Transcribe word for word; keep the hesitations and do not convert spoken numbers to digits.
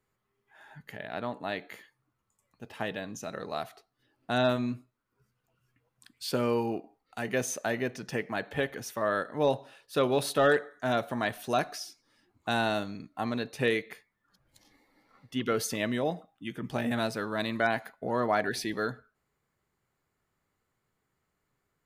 Okay, I don't like the tight ends that are left. Um, so I guess I get to take my pick as far. Well, so we'll start uh, for my flex. Um, I'm going to take Deebo Samuel. You can play him as a running back or a wide receiver.